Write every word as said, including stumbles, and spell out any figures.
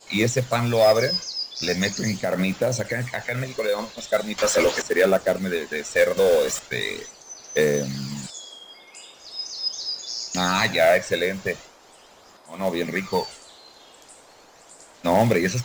y ese pan lo abren, le meten carnitas. Acá, acá en México le damos carnitas a lo que sería la carne de, de cerdo, este... Eh, ah, ya, excelente. No, no, bien rico. No, hombre, y esas